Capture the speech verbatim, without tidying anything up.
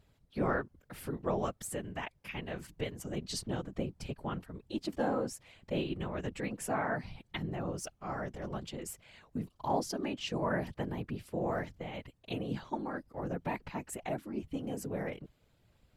your fruit roll-ups in that kind of bin. So they just know that they take one from each of those. They know where the drinks are, and those are their lunches. We've also made sure the night before that any homework or their backpacks, everything is where it